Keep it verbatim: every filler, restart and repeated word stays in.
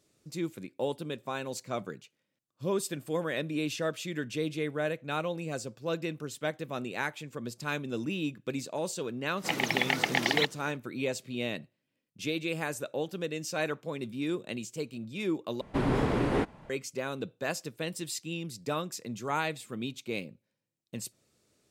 to for the ultimate finals coverage. Host and former N B A sharpshooter J J Redick not only has a plugged-in perspective on the action from his time in the league, but he's also announcing the games in real time for E S P N. J J has the ultimate insider point of view, and he's taking you along. Breaks down the best defensive schemes, dunks, and drives from each game. And